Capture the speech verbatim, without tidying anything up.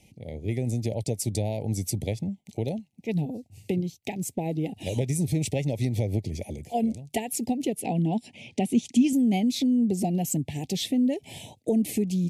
Ja, Regeln sind ja auch dazu da, um sie zu brechen, oder? Genau, bin ich ganz bei dir. Ja, über diesen Film sprechen auf jeden Fall wirklich alle. Gerade, und ne? dazu kommt jetzt auch noch, dass ich diesen Menschen besonders sympathisch finde und für die